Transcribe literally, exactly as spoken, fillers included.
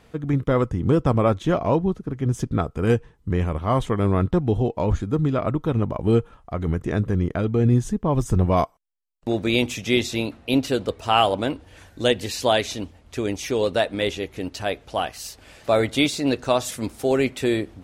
ගමින් පැවතීම තම රාජ්‍ය අවබෝධ කරගෙන සිටින අතර මේ හරහා ශ්‍රවණවන්ට බොහෝ ඖෂධ මිල අඩු කරන බව අගමැති ඇන්තනි ඇල්බනීසි පවසනවා. We'll be introducing into the Parliament legislation to ensure that measure can take place. By reducing the cost from forty-two